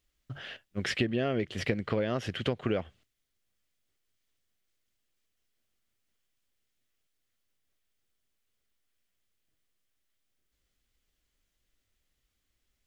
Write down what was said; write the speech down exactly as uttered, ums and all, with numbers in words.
Donc ce qui est bien avec les scans coréens, c'est tout en couleur.